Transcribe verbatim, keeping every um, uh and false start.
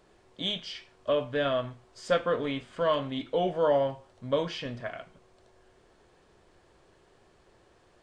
each of them separately from the overall motion tab.